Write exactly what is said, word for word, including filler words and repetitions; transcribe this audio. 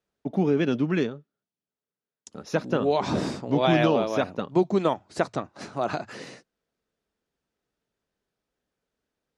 Beaucoup rêvaient d'un doublé. Hein. Certains. Wow. Beaucoup ouais, non, ouais, ouais. certains. Beaucoup non, certains. Voilà.